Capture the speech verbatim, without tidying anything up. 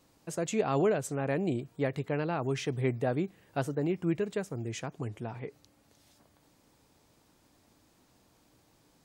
प्रवासाची आवड असणाऱ्यांनी या ठिकाणाला अवश्य भेट द्यावी असं त्यांनी ट्विटरच्या संदेशात म्हटलं आहे.